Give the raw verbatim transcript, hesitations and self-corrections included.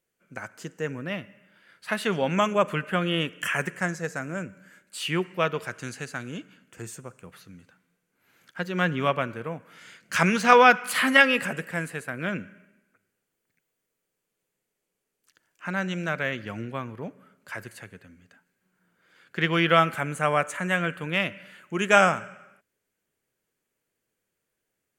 낳기 때문에 사실 원망과 불평이 가득한 세상은 지옥과도 같은 세상이 될 수밖에 없습니다. 하지만 이와 반대로 감사와 찬양이 가득한 세상은 하나님 나라의 영광으로 가득 차게 됩니다. 그리고 이러한 감사와 찬양을 통해 우리가